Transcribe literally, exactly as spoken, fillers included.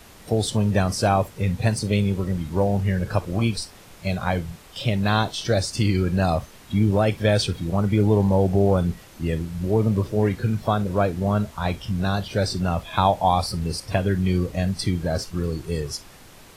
full swing down south. In Pennsylvania, we're going to be rolling here in a couple weeks, and I cannot stress to you enough, if you like vests or if you want to be a little mobile and you wore them before, you couldn't find the right one, I cannot stress enough how awesome this tethered new M two vest really is.